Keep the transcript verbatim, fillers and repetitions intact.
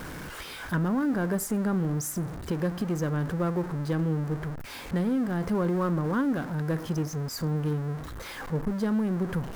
Amawanga agasinga mu nsi tegakkiriza bantu baago kujjamu embuto, naye ng'ate waliwo amawanga agakkiriza ensonga eno. Okujjamu embuto